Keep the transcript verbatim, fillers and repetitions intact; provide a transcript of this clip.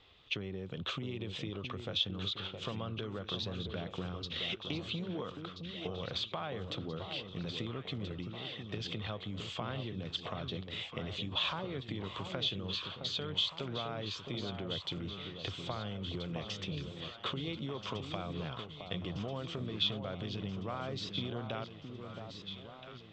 administrative and creative theater professionals from underrepresented backgrounds. If you work or aspire to work in the theater community, this can help you find your next project. And if you hire theater professionals, search the Rise Theater Directory to find your next team. Create your profile now and get more information by visiting rise theater dot org.